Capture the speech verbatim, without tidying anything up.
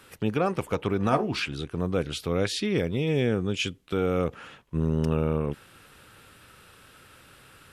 мигрантов, которые нарушили законодательство России, они, значит,